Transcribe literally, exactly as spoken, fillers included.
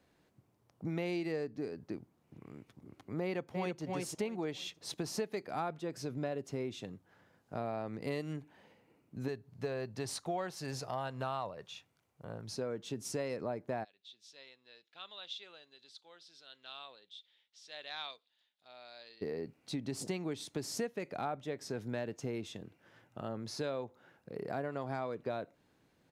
made a, made a point to distinguish specific objects of meditation um, in the, the discourses on knowledge. Um, so it should say it like that. It should say in the Kamalashila, in the discourses on knowledge, set out uh, to distinguish specific objects of meditation. Um, so I don't know how it got